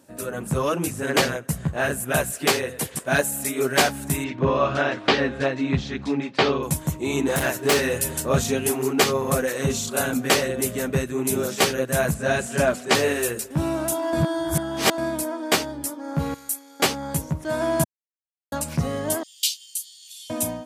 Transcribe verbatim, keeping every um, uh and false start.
دورم زور میزنم از بس که بستی و رفتی با هر دل زدی شکونی تو این عهده عاشقیمونو آره عشقم بر میگم بدونی عاشقت از دست رفته.